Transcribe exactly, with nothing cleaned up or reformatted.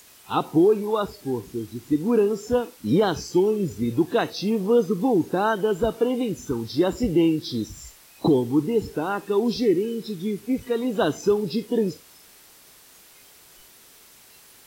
Apoio às forças de segurança e ações educativas voltadas à prevenção de acidentes, como destaca o gerente de fiscalização de trans...